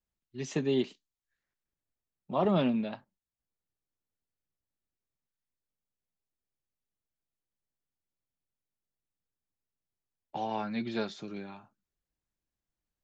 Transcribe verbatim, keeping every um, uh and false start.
Lise değil. Var mı önünde? Aa, ne güzel soru ya.